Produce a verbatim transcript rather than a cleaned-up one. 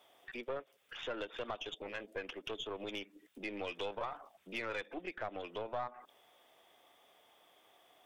să lăsăm acest moment pentru toți românii din Moldova, din Republica Moldova,